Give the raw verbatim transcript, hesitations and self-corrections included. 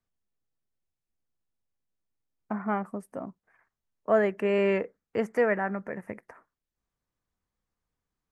Ajá, justo. O de que este verano perfecto.